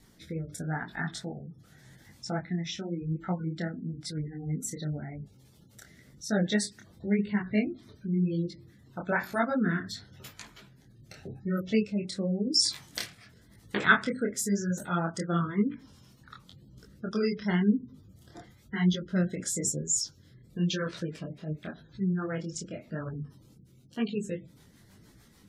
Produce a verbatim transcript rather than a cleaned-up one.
feel to that at all. So I can assure you, you probably don't need to even rinse it away. So just recapping, you need a black rubber mat, your applique tools, the Appliquick scissors are divine, a glue pen, and your perfect scissors, and your applique paper, and you're ready to get going. Thank you for